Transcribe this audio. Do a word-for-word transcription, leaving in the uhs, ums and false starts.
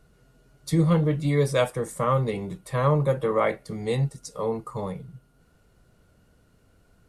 Two hundred years after founding, the town got the right to mint its own coin.